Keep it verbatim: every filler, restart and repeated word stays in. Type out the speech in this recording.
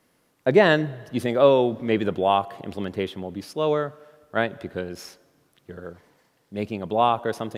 Again, you think, oh, maybe the block implementation will be slower, right? Because you're making a block or something.